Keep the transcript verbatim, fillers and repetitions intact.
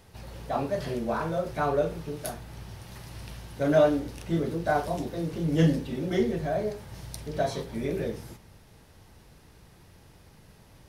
trong cái thành quả lớn cao lớn của chúng ta. Cho nên khi mà chúng ta có một cái, cái nhìn chuyển biến như thế, chúng ta sẽ chuyển liền.